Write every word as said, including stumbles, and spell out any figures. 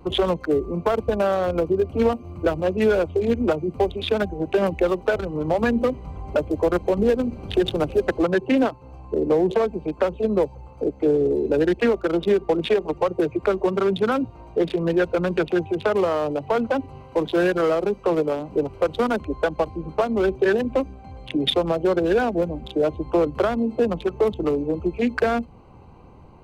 son los que imparten a las directivas las medidas a seguir, las disposiciones que se tengan que adoptar en el momento, las que correspondieron. Si es una fiesta clandestina, eh, lo usual que se está haciendo es que la directiva que recibe policía por parte del fiscal contravencional es inmediatamente hacer cesar la, la falta, proceder al arresto de, la, de las personas que están participando de este evento. Si son mayores de edad, bueno, se hace todo el trámite, ¿no es cierto?, se lo identifica,